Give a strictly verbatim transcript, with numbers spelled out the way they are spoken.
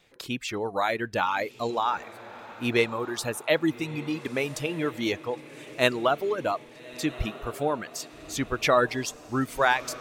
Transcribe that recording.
keeps your ride or die alive. eBay Motors has everything you need to maintain your vehicle and level it up to peak performance. Superchargers, roof racks,